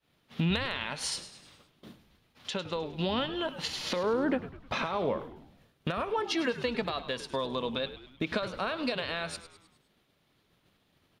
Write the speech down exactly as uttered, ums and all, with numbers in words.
mass to the one-third power. Now, I want you to think about this for a little bit, because I'm going to ask